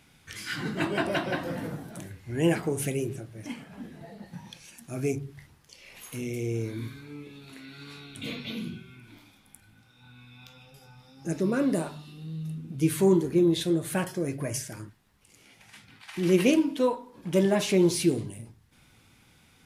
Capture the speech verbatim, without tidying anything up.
Non è una conferenza questa. Vabbè. Eh, la domanda di fondo che mi sono fatto è questa. L'evento dell'ascensione